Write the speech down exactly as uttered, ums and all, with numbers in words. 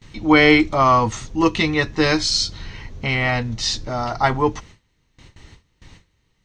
way of looking at this, and uh, I will